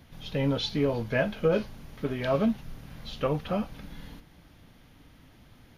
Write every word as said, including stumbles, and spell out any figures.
Stainless steel vent hood for the oven, stovetop.